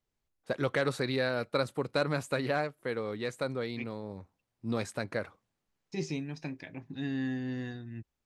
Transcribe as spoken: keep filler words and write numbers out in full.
O sea, lo caro sería transportarme hasta allá, pero ya estando ahí Sí, no, no es tan caro. sí, sí, no es tan caro. Em,